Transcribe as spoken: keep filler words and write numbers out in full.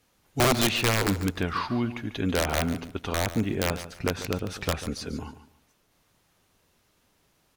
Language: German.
Unsicher und mit der Schultüte in der Hand betraten die Erstklässler das Klassenzimmer.